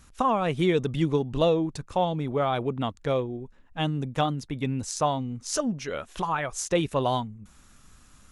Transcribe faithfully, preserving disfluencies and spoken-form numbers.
Far I hear the bugle blow to call me where I would not go, and the guns begin the song, "Soldier, fly or stay for long."